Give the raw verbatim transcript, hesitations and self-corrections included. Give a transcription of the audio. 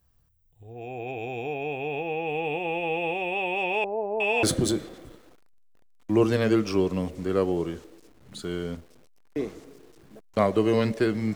Scusi, l'ordine del giorno dei lavori. Se... No, dovevo inter...